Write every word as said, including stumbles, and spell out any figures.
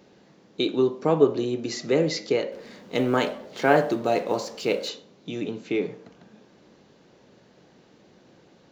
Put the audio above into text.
it will probably be very scared and might try to bite or scratch you in fear